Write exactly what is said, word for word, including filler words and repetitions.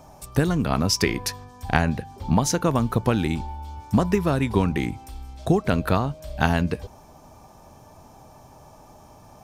Telangana State, and Masakavankapalli, Maddivari Gondi, Kotanka and